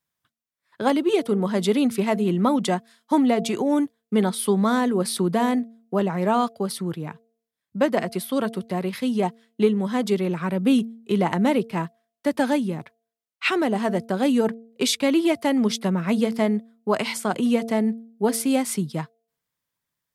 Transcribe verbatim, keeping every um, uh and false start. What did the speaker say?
غالبية المهاجرين في هذه الموجة هم لاجئون من الصومال والسودان والعراق وسوريا. بدأت الصورة التاريخية للمهاجر العربي إلى أمريكا تتغير. حمل هذا التغير إشكالية مجتمعية وإحصائية وسياسية.